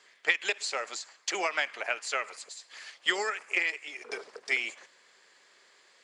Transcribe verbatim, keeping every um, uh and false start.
paid lip service to our mental health services. You're, uh, the, the